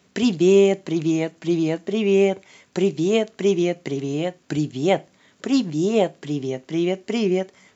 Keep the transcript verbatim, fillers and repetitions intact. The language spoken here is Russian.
Привет, привет, привет, привет, привет, привет, привет, привет, привет, привет, привет, привет,